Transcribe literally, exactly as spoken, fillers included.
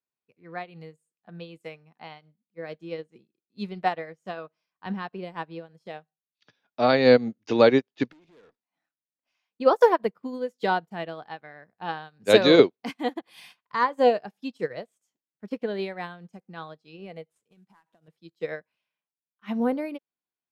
Your writing is amazing and your idea is e even better, so I'm happy to have you on the show. I am delighted to be here. You also have the coolest job title ever. Um, I so, do. as a, a futurist, particularly around technology and its impact on the future, I'm wondering